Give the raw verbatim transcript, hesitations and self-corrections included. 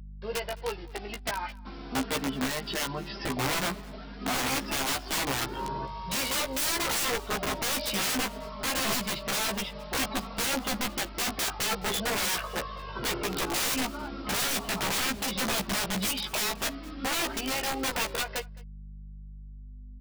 da Polícia Militar. Infelizmente é muito seguro, mas é nosso momento. De janeiro a outubro deste ano, foram registrados oitocentos e setenta roubos no arco. Assim de maio, três seguranças de uma empresa de escolta morreram numa troca